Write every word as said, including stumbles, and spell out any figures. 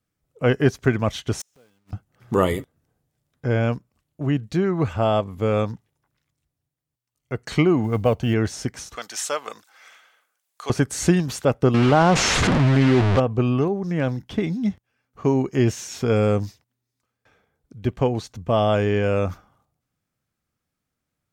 it's pretty much the same. Right. Um, we do have um, a clue about the year six twenty-seven, because it seems that the last Neo-Babylonian king, who is uh, deposed by uh,